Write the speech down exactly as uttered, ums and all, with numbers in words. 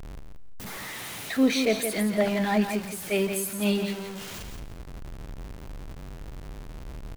two ships in the United States Navy.